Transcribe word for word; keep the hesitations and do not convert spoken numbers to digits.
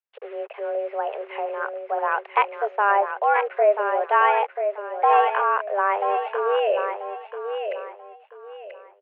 You can lose weight and tone up without exercise or improving your diet. They are lying to you.